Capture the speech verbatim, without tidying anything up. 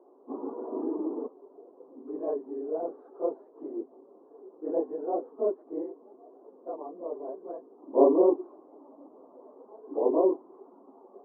Bileci Laskowski. Bileci Laskowski. Tamam, normal. Bonus. Bonus.